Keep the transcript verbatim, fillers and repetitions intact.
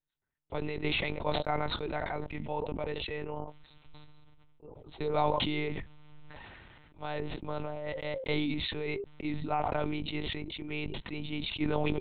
Pode nem deixar encostar nas coisas da casa que volta parecendo, sei lá o que. Mas, mano, é, é isso, é exatamente esse sentimento. Tem gente que não